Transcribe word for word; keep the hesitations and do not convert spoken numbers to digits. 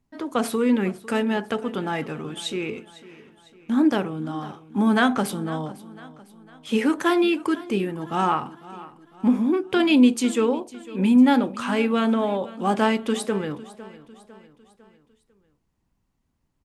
とかそういうの一回もやったことないだろうし、なんだろうな、もうなんかその、皮膚科に行くっていうのが、もう本当に日常、みんなの会話の話題としても